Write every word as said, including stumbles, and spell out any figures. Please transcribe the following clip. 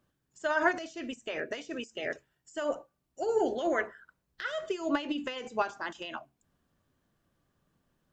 So I heard they should be scared. They should be scared. So, oh, Lord, I feel maybe feds watch my channel.